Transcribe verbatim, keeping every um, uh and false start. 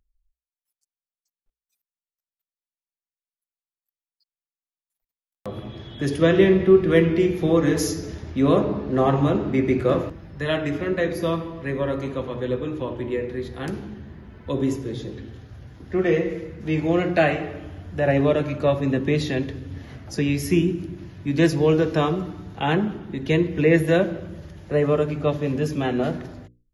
This twelve into twenty-four is your normal B P curve. There are different types of Revara curve available for pediatric and obese patient. Today we are going to tie the Revara curve in the patient. So you see, you just hold the thumb and you can place the Revara curve in this manner.